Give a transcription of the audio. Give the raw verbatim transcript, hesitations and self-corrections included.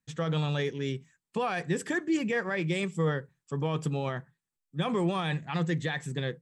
struggling lately, but this could be a get right game for, for Baltimore. Number one, I don't think Jackson's going to